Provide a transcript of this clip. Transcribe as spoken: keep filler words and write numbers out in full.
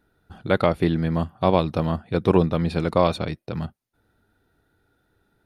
läga filmima, avaldama ja turundamisele kaasa aitama.